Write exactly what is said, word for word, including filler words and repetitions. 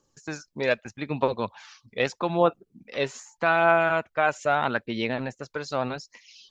Esto es- mira, te explico un poco. Es como esta casa a la que llegan estas personas